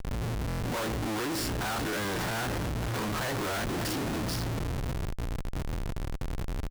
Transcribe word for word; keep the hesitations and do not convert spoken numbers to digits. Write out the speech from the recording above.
like race after an attack from hyperactive students.